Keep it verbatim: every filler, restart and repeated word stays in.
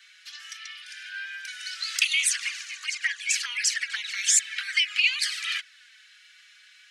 Elizabeth, what about these flowers for the mothers? Oh, they're beautiful.